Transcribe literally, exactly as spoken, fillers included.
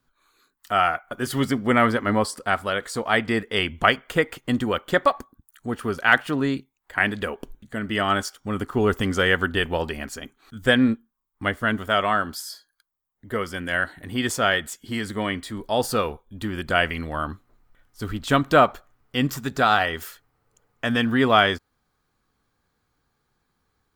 Uh, this was when I was at my most athletic. So I did a bike kick into a kip up, which was actually kind of dope. I'm going to be honest, one of the cooler things I ever did while dancing. Then my friend without arms goes in there and he decides he is going to also do the diving worm. So he jumped up into the dive and then realized